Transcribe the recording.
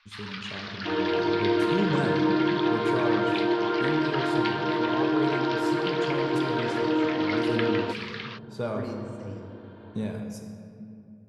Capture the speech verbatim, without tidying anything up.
Precision shocking. The two men were charged in New York City for operating a secret Chinese police station within the military. So, yeah.